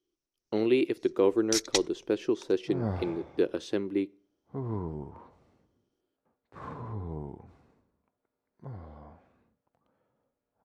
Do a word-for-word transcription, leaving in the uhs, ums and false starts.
Only if the governor called a special session in the assembly. Ooh. Ooh. Oh.